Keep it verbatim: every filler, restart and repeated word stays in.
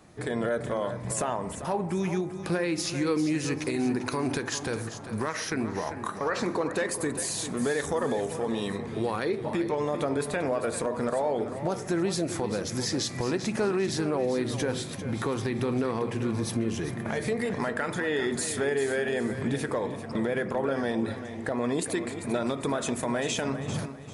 In retro sounds. How do you place your music in the context of Russian rock? Russian context, it's very horrible for me. Why? People not understand what is rock and roll. What's the reason for this? This is political reason, or it's just because they don't know how to do this music? I think in my country it's very, very difficult. Very problem in communistic, not too much information.